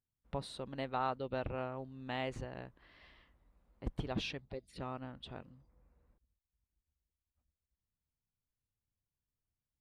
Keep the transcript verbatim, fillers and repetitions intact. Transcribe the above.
posso, me ne vado per un mese e ti lascio in pensione, cioè,